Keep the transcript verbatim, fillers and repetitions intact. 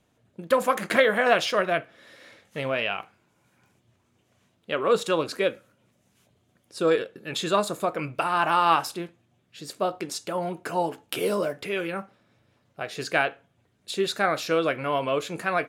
Don't fucking cut your hair that short then. Anyway, uh, yeah, Rose still looks good. So, and she's also fucking badass, dude. She's fucking stone cold killer, too, you know? Like, she's got, she just kind of shows, like, no emotion. Kind of like